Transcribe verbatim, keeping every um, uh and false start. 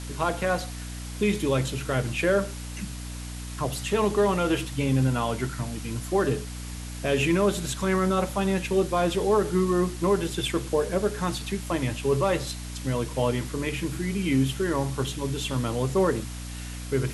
the podcast, please do like, subscribe, and share. Helps the channel grow and others to gain in the knowledge you're currently being afforded. As you know, as a disclaimer, I'm not a financial advisor or a guru, nor does this report ever constitute financial advice. It's merely quality information for you to use for your own personal discernimental authority.